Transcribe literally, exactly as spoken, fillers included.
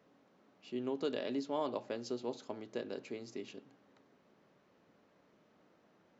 she noted that at least one of the offences was committed at the train station